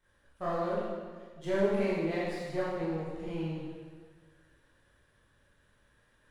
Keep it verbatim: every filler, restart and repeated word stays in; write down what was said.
followed. Joe came next, jumping with pain.